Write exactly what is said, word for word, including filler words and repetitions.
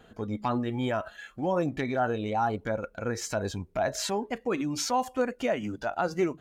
di pandemia vuole integrare l'A I per restare sul pezzo, e poi di un software che aiuta a sviluppare